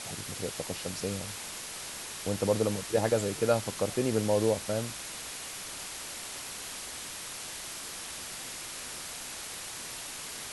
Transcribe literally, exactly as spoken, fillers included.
حاجة مشاريع الطاقة الشمسية يعني. وانت برضو لما قلت لي حاجة زي كده فكرتني بالموضوع، فاهم.